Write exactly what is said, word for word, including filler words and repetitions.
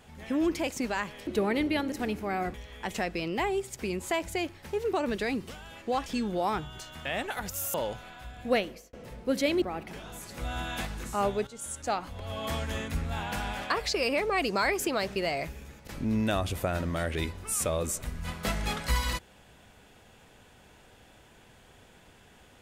He won't text me back. Dornan be on the twenty-four hour. I've tried being nice, being sexy, I even bought him a drink. What he want? Men are so. Wait, will Jamie broadcast? Oh, would you stop? Actually, I hear Marty Morrissey might be there. Not a fan of Marty, soz.